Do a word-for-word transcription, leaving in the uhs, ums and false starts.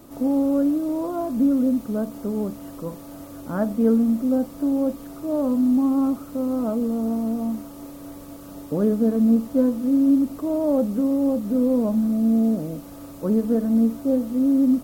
рукою, а белым платочком, а белым платочком махала. Ой, вернися, жінко, додому, ой, вернися, жінко.